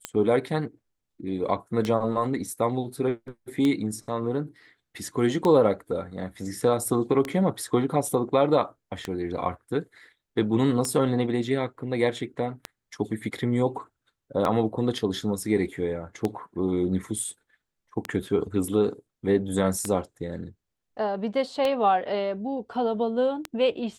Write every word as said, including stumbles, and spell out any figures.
söylerken e, aklımda canlandı. İstanbul trafiği insanların psikolojik olarak da, yani fiziksel hastalıklar okuyor ama psikolojik hastalıklar da aşırı derecede arttı. Ve bunun nasıl önlenebileceği hakkında gerçekten çok bir fikrim yok. E, ama bu konuda çalışılması gerekiyor ya. Çok e, nüfus çok kötü, hızlı ve düzensiz arttı yani. Ee, Bir de şey var, e, bu kalabalığın ve iş